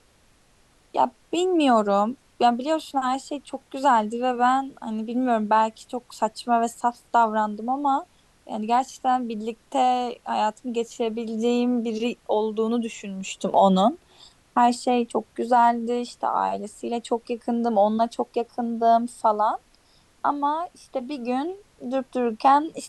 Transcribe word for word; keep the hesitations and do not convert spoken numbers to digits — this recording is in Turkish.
Ya bilmiyorum. Yani biliyorsun her şey çok güzeldi ve ben hani bilmiyorum belki çok saçma ve saf davrandım ama yani gerçekten birlikte hayatımı geçirebileceğim biri olduğunu düşünmüştüm onun. Her şey çok güzeldi işte ailesiyle çok yakındım, onunla çok yakındım falan. Ama işte bir gün durup dururken